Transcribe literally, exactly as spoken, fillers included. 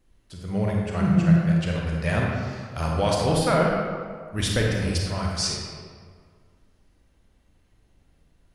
of the morning, trying to track that gentleman down, uh, whilst also respecting his privacy.